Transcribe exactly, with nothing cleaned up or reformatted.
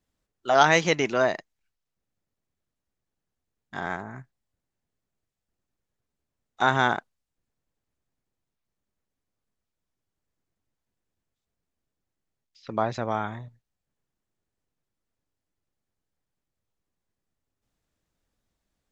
แล้วก็ให้เครดิตด้วยอ่าอ่าฮะสบายสบาย